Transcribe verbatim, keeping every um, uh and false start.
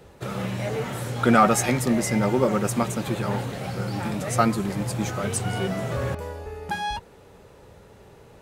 Genau, das hängt so ein bisschen darüber, aber das macht es natürlich auch äh, interessant, so diesen Zwiespalt zu sehen.